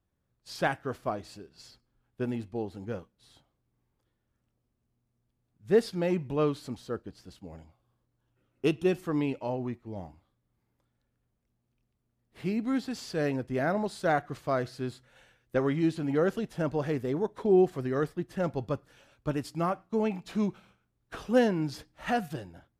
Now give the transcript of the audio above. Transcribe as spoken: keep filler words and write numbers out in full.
sacrifices than these bulls and goats. This may blow some circuits this morning. It did for me all week long. Hebrews is saying that the animal sacrifices that were used in the earthly temple, hey, they were cool for the earthly temple, but, but it's not going to cleanse heaven.